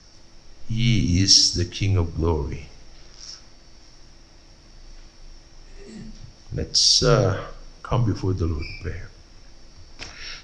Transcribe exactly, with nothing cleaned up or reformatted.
He is the King of Glory. Let's uh, come before the Lord in prayer.